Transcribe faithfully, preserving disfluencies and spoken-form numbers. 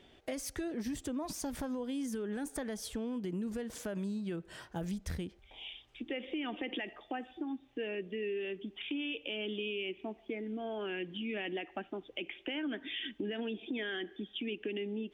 Est-ce que justement ça favorise l'installation des nouvelles familles à Vitré ? Tout à fait. En fait, la croissance de Vitré, elle est essentiellement due à de la croissance externe. Nous avons ici un tissu économique